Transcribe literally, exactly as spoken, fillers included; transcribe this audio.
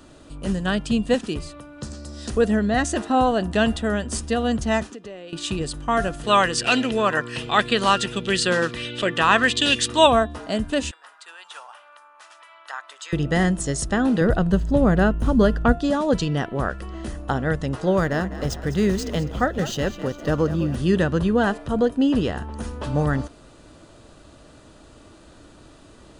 in the nineteen fifties. With her massive hull and gun turrets still intact today, she is part of Florida's underwater archaeological preserve for divers to explore and fishermen to enjoy. Doctor Judy Bentz is founder of the Florida Public Archaeology Network. Unearthing Florida is produced in partnership with W U W F Public Media. More information